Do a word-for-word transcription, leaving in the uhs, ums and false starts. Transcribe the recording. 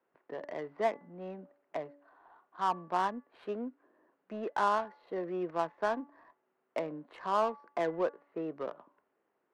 the exact name as Harbans Singh, B R Sreenivasan, and Charles Edward Faber.